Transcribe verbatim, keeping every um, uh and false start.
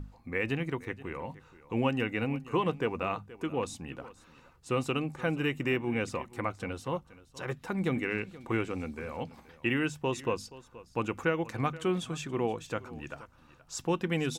매진을 기록했고요. 응원 열기는 그 어느 때보다 뜨거웠습니다. 선수는 팬들의 기대에 부응해서 개막전에서 짜릿한 경기를 보여줬는데요. 일요일 스포츠 플러스, 먼저 프로야구 개막전 소식으로 시작합니다. 스포티비 뉴스